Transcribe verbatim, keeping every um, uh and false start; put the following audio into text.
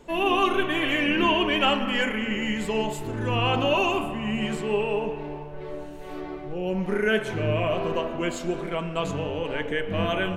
Orbi illuminam di riso, strano viso, ombreggiato da quel suo gran nasone che pare un